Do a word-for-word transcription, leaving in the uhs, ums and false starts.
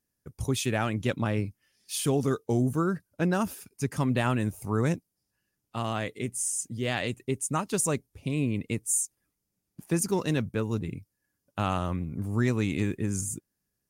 push it out and get my shoulder over enough to come down and through it. Uh, it's yeah, it, it's not just like pain; it's physical inability. Um, really is, is